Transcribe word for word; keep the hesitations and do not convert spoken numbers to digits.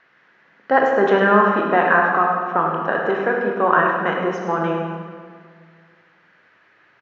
That's the general feedback I've got from the different people I've met this morning.